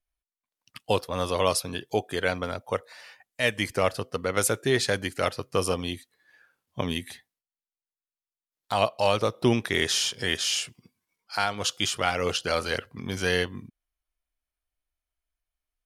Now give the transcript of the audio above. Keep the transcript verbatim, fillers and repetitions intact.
ott van az, ahol azt mondja, hogy oké, okay, rendben, akkor eddig tartott a bevezetés, eddig tartott az, amíg, amíg altattunk, és, és álmos kisváros, de azért, azért